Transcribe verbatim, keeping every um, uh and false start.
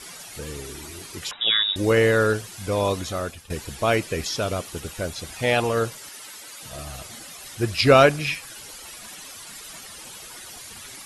They explain where dogs are to take a bite. They set up the defensive handler. Uh, the judge